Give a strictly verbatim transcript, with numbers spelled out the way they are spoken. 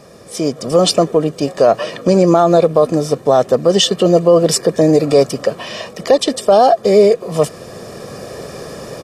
външна политика, минимална работна заплата, бъдещето на българската енергетика. Така че това е в